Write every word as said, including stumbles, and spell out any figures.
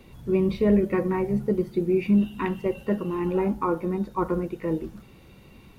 Windshell recognizes the distribution and sets the command line arguments automatically.